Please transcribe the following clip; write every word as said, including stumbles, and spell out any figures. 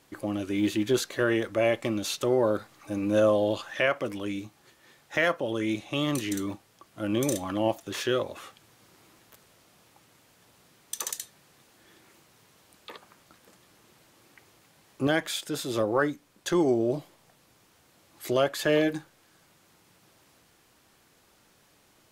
one of these, you just carry it back in the store and they'll happily happily hand you a new one off the shelf. Next, this is a Right Tool flex head.